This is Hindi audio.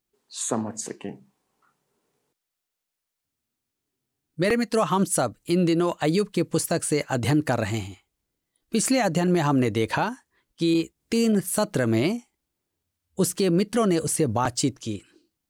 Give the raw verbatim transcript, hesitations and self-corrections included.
समझ सकें। मेरे मित्रों, हम सब इन दिनों अय्यूब की पुस्तक से अध्ययन कर रहे हैं। पिछले अध्ययन में हमने देखा कि तीन सत्र में उसके मित्रों ने उससे बातचीत की